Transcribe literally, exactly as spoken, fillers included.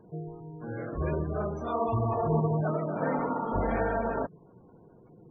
There is a song